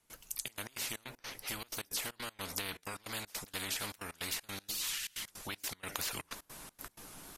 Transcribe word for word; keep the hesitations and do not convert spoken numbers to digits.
In addition, he was the chairman of the Parliament's delegation for relations with Mercosur.